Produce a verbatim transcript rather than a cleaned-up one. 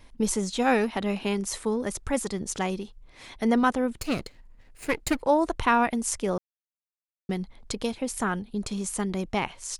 Missus Joe had her hands full as president's lady, and the mother of Ted, for it took all the power and skill to get her son into his Sunday best.